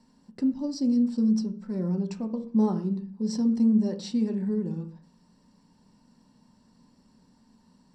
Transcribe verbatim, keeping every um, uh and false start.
The composing influence of prayer on a troubled mind was something that she had heard of.